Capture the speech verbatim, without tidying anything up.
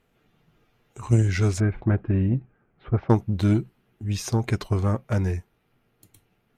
Rue Joseph Mattei, soixante-deux, huit cent quatre-vingts Annay